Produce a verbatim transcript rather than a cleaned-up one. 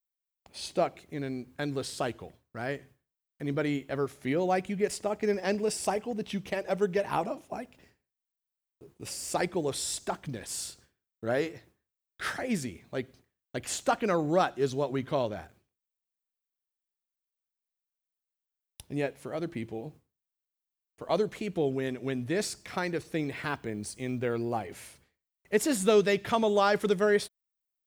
stuck in an endless cycle, right? Anybody ever feel like you get stuck in an endless cycle that you can't ever get out of? Like the cycle of stuckness, right? Crazy. Like, like stuck in a rut is what we call that. And yet for other people, for other people, when, when this kind of thing happens in their life, it's as though they come alive for the very